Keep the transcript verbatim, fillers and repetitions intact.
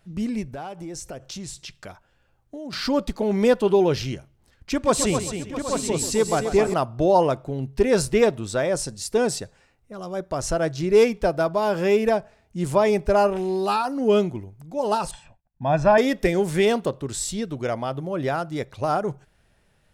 probabilidade estatística. Um chute com metodologia. Tipo assim, tipo assim, tipo assim se você bater na bola com três dedos a essa distância, ela vai passar à direita da barreira e vai entrar lá no ângulo. Golaço! Mas aí tem o vento, a torcida, o gramado molhado e, é claro,